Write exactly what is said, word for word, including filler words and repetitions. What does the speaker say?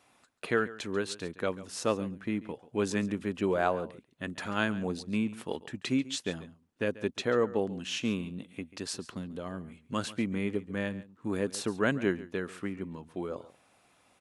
characteristic of the Southern people was individuality, and time was needful to teach them that the terrible machine, a disciplined army, must be made of men who had surrendered their freedom of will.